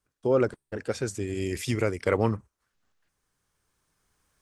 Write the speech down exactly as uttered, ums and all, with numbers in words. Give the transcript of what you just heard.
Toda la carcasa es de fibra de carbono.